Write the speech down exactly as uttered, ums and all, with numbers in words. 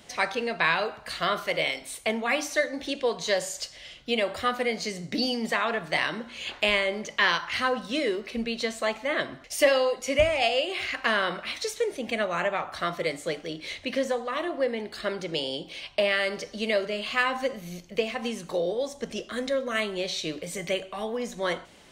talking about confidence and why certain people just, you know, confidence just beams out of them, and uh, how you can be just like them. So today, um, I've just been thinking a lot about confidence lately, because a lot of women come to me and, you know, they have, they have these goals, but the underlying issue is that they always want